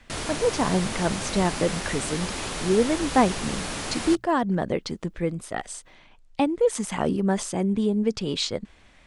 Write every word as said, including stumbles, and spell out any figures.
When the time comes to have them christened, you will invite me to be godmother to the princess, and this is how you must send the invitation.